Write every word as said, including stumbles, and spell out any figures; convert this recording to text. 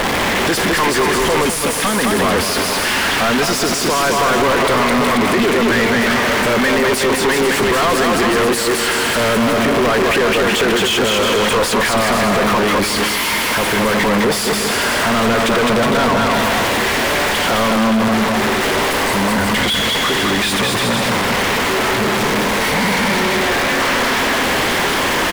This becomes a performance planning device. And this is inspired by work done on the video domain, uh, mainly also mainly for browsing videos. Um, people like Pierre Jurčević or Torsten Kahn and their colleagues have been working on this, and I'd like to demo that now. Um, just quickly start.